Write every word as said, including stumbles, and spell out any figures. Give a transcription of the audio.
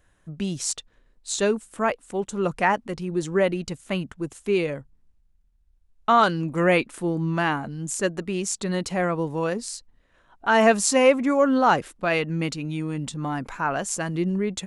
beast, so frightful to look at that he was ready to faint with fear. "Ungrateful man," said the beast in a terrible voice, "I have saved your life by admitting you into my palace, and in return